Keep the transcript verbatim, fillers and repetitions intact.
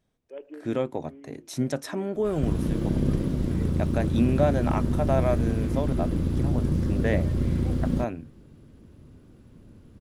그럴 것 같아. 진짜 참고용으로 쓸 것 같아. 약간 인간은 악하다라는 썰을 나도 있긴 하거든. 근데 약간